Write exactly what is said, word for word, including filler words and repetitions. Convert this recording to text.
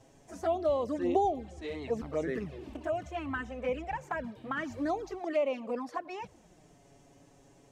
Saudoso, sim, bom. Sim, eu, agora sim. entendi. Então eu tinha a imagem dele engraçada, mas não de mulherengo, eu não sabia